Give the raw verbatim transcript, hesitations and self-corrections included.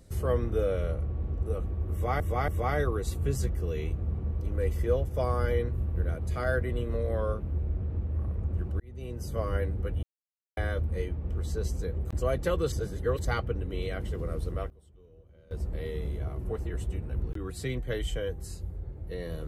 From the, the vi vi virus physically, you may feel fine, you're not tired anymore, um, your breathing's fine, but you have a persistent. So I tell this, this girls happened to me actually when I was in medical school as a uh, fourth year student, I believe. We were seeing patients and